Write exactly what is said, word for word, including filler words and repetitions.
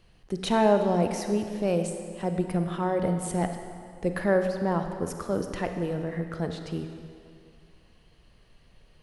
The childlike sweet face had become hard and set. The curved mouth was closed tightly over her clenched teeth.